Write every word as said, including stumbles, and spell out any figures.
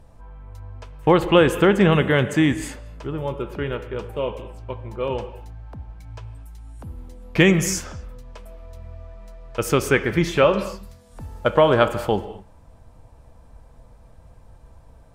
Fourth place, thirteen hundred guarantees. Really want the three and a half K up top. Let's fucking go. Kings. That's so sick. If he shoves, I probably have to fold.